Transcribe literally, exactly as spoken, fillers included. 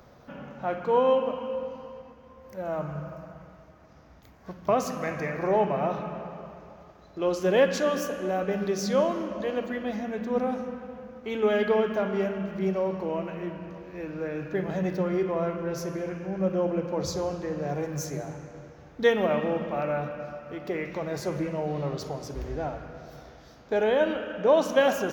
Jacob, um, básicamente roba los derechos, la bendición de la primogenitura, y luego también vino con el, el, el primogénito iba a recibir una doble porción de la herencia. De nuevo, para que con eso vino una responsabilidad. Pero él dos veces